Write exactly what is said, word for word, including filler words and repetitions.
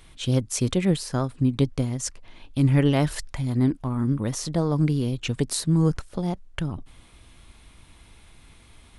She had seated herself near the desk, and her left hand and arm rested along the edge of its smooth, flat top.